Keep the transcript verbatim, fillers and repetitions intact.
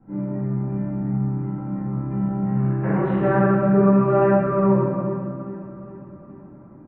Shadows go, I go.